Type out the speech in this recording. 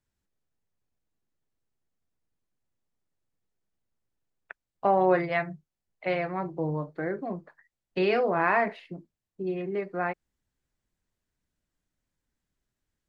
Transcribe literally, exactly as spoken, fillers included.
Olha, é uma boa pergunta. Eu acho que ele vai.